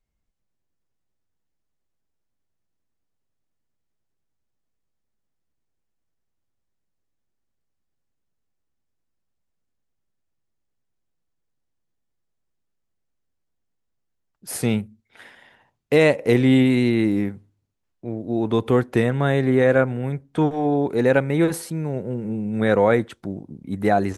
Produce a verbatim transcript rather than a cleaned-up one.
Sim. É, ele. O, o doutor Tema, ele era muito. Ele era meio assim um, um- um herói, tipo, idealizado.